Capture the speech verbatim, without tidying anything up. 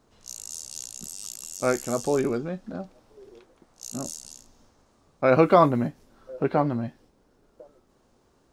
Alright, can I pull you with me now? No. Alright, hook on to me. Hook on to me.